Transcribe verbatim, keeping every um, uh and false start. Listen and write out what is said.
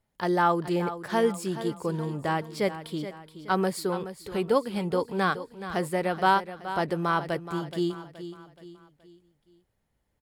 ꯑꯂꯥꯎꯗꯤꯟ ꯈꯜꯖꯤꯒꯤ ꯀꯣꯅꯨꯡꯗ ꯆꯠꯈꯤ ꯑꯃꯁꯨꯡ ꯊꯣꯏꯗꯣꯛ ꯍꯦꯟꯗꯣꯛꯅ ꯐꯖꯔꯕ ꯄꯗꯃꯥꯕꯇꯤꯒꯤ